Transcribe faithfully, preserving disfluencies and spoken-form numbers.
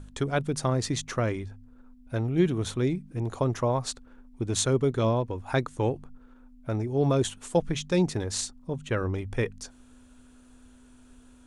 to advertise his trade, and ludicrously in contrast with the sober garb of Hagthorpe and the almost foppish daintiness of Jeremy Pitt.